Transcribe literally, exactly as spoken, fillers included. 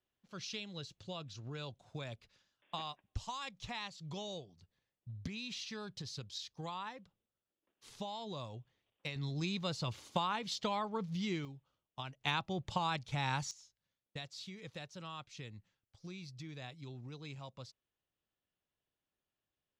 For shameless plugs real quick, uh, Podcast Gold. Be sure to subscribe, follow, and leave us a five-star review on Apple Podcasts. That's huge. If that's an option, please do that. You'll really help us.